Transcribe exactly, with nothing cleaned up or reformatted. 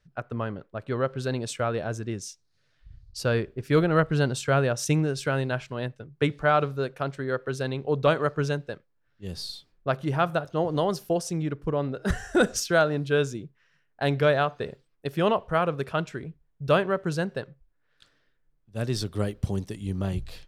at the moment. Like you're representing Australia as it is. So if you're going to represent Australia, sing the Australian national anthem. Be proud of the country you're representing, or don't represent them. Yes. Like you have that. No, no one's forcing you to put on the Australian jersey and go out there. If you're not proud of the country, don't represent them. That is a great point that you make.